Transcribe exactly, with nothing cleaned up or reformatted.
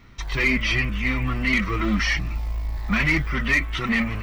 stage in human evolution. Many predict an imminent